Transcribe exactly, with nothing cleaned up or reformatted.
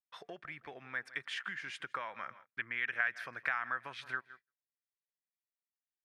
opriepen om met excuses te komen. De meerderheid van de Kamer was het er